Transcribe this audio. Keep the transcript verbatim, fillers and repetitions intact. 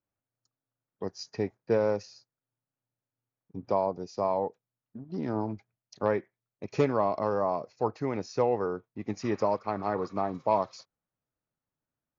let's take this and thaw this out. Yeah, right. A Kinross or uh, Fortuna silver, you can see its all-time high was nine bucks.